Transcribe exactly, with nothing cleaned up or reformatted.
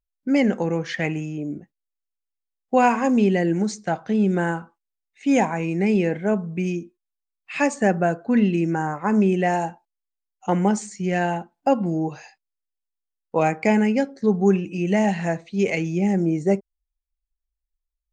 من أورشليم، وعمل المستقيم في عيني الرب حسب كل ما عمل أمصيا أبوه. وكان يطلب الإله في أيام زكريا